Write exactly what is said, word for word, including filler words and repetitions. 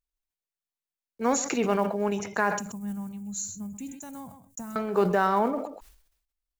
non scrivono comunicati come Anonymous, non twittano Tango Down,